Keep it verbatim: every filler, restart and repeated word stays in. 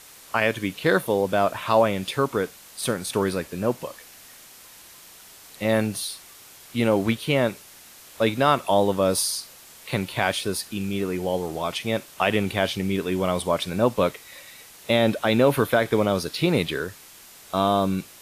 I have to be careful about how I interpret certain stories like The Notebook. And, you know, we can't, like, not all of us can catch this immediately while we're watching it. I didn't catch it immediately when I was watching The Notebook. And I know for a fact that when I was a teenager, um,